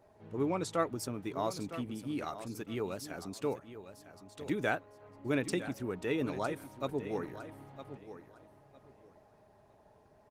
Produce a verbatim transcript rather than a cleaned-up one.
but we want to start with some of the awesome PvE options that E O S has in store. To do that, we're going to take you through a day in the life of a warrior.